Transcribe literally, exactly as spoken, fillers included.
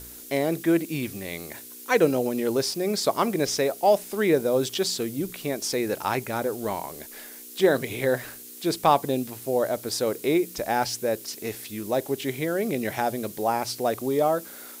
and good evening. I don't know when you're listening, so I'm going to say all three of those just so you can't say that I got it wrong. Jeremy here, just popping in before episode eight to ask that if you like what you're hearing and you're having a blast like we are,